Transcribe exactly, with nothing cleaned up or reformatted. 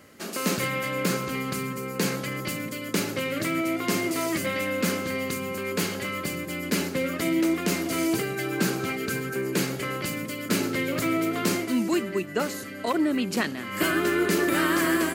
vuit vuit dos Ona Mitjana.